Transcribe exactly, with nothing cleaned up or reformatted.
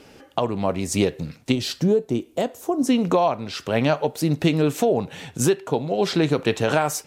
automatisierten. Die stört die App von sin Gordensprenger, ob sin Pingelfon. Sit komm moschlich ob der Terrasse,